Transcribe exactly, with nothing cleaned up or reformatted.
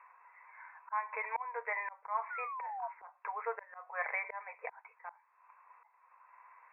Anche il mondo del no profit ha fatto uso della guerriglia mediatica.